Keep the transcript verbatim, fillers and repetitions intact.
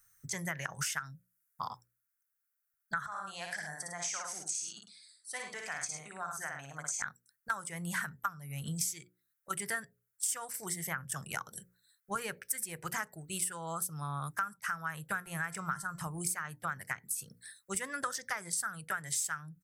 正在疗伤哦，然后你也可能正在修复期，所以你对感情的欲望自然没那么强。那我觉得你很棒的原因是，我觉得修复是非常重要的。我也自己也不太鼓励说什么刚谈完一段恋爱就马上投入下一段的感情，我觉得那都是带着上一段的伤